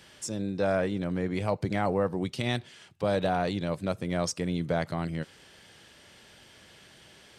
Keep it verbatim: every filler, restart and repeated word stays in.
and, uh, you know, maybe helping out wherever we can. But, uh, you know, if nothing else, getting you back on here.